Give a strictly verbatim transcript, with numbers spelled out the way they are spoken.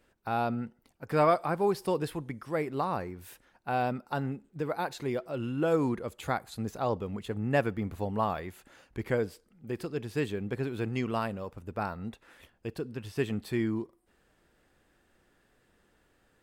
Um, because I've, I've always thought this would be great live. Um, and there are actually a load of tracks from this album which have never been performed live because they took the decision, because it was a new lineup of the band, they took the decision to